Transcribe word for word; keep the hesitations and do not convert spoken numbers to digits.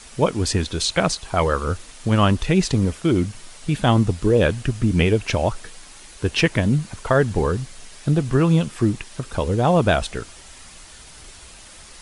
What was his disgust, however, when on tasting the food he found the bread to be made of chalk, the chicken of cardboard, and the brilliant fruit of colored alabaster.